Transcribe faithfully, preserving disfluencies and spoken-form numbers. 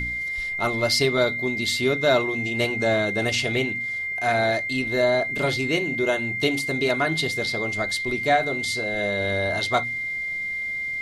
en la seva condició de londinenc de, de naixement eh, i de resident durant temps també a Manchester, segons va explicar, doncs eh, es va